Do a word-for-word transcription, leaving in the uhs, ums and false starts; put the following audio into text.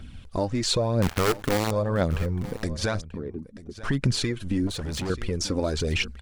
All he saw and heard going on around him exasperated the preconceived views of his European civilization.